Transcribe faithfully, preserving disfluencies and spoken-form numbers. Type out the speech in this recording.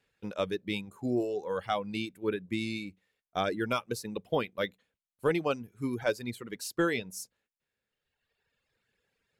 of it being cool or how neat would it be, uh, you're not missing the point. Like, for anyone who has any sort of experience